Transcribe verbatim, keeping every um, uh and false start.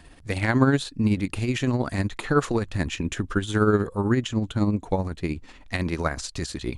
The hammers need occasional and careful attention to preserve original tone quality and elasticity.